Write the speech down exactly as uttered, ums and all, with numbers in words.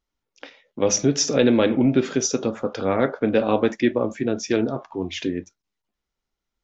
Was nützt einem ein unbefristeter Vertrag, wenn der Arbeitgeber am finanziellen Abgrund steht?